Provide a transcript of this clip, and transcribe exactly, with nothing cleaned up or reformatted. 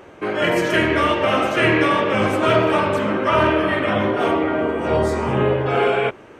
It's jingle bells, jingle bells, what fun to ride in a one-horse open